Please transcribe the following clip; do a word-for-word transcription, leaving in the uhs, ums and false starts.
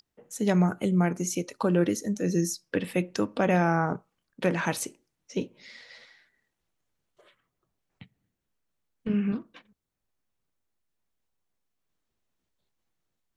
Se llama El mar de siete colores, entonces es perfecto para relajarse, ¿sí? Ujú.